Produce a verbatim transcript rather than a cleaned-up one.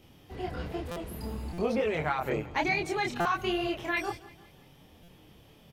Who's getting me a coffee? I drank too much coffee. Can I go?